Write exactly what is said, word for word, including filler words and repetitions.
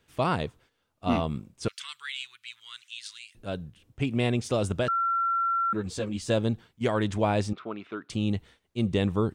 five. Hmm. Um, so Tom Brady would be one easily. Uh, Peyton Manning still has the best one hundred seventy-seven yardage-wise in twenty thirteen in Denver.